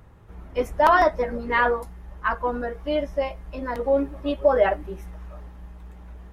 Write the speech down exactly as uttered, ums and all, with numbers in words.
Estaba determinado a convertirse en algún tipo de artista.